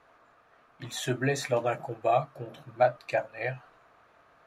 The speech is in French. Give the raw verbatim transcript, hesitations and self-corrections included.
Il se blesse lors d'un combat contre Matt Garner.